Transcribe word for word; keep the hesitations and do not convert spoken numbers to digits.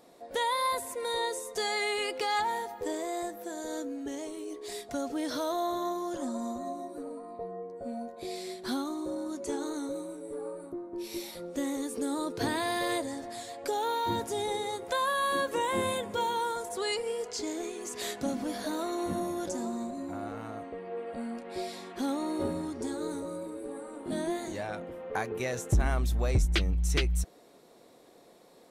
Best mistake I've ever made, but we hold on, hold on. There's no pot of gold in the rainbows we chase, but we hold on, hold on. Yeah, I guess time's wasting. Tick.